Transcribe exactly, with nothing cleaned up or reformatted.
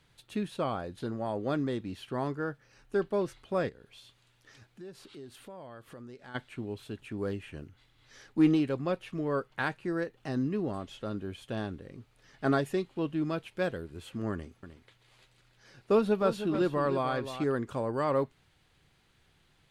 two sides, and while one may be stronger, they're both players. This is far from the actual situation. We need a much more accurate and nuanced understanding, and I think we'll do much better this morning. Those of us who live our lives here in Colorado